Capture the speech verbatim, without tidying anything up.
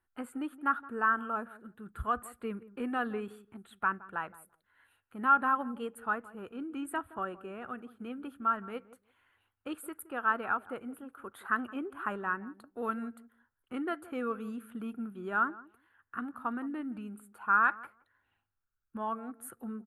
es nicht nach Plan läuft und du trotzdem innerlich entspannt bleibst. Genau darum geht es heute in dieser Folge und ich nehme dich mal mit. Ich sitze gerade auf der Insel Koh Chang in Thailand und in der Theorie fliegen wir am kommenden Dienstag morgens um